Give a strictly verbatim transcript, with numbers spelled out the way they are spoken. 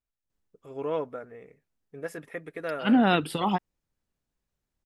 غراب يعني، الناس اللي بتحب كده. انا بصراحه